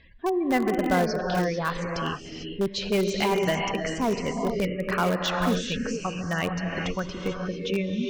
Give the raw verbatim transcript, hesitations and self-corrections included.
I remember the buzz of curiosity which his advent excited within the college precincts on the night of the twenty-fifth of June.